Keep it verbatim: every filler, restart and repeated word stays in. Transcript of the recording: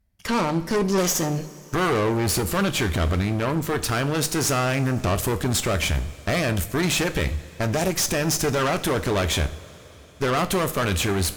Com Code Listen. Burrow is a furniture company known for timeless design and thoughtful construction, and free shipping, and that extends to their outdoor collection. Their outdoor furniture is